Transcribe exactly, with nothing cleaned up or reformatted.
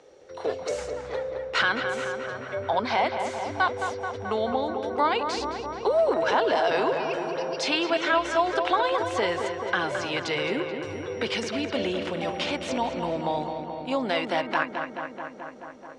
Course. Pants on head. That's normal, right? Ooh, hello. Tea with household appliances, as you do. Because we believe when your kid's not normal, you'll know they're back.